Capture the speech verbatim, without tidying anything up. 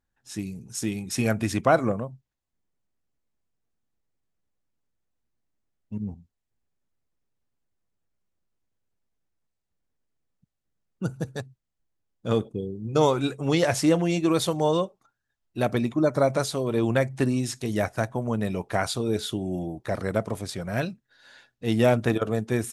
sin, sin, sin anticiparlo, ¿no? Mm. Ok. No, l- muy, así de muy grueso modo, la película trata sobre una actriz que ya está como en el ocaso de su carrera profesional. Ella anteriormente